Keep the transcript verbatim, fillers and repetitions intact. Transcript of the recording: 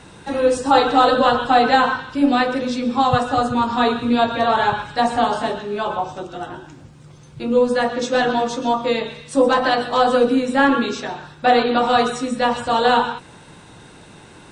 تروریست‌های طالب و القاعده که حمایت رژیم‌ها و سازمان‌های بنیادگرا را در سراسر دنیا با خود دارند. امروز در کشور ما و شما که صحبت از آزادی زن میشه، برای این بهای سیزده ساله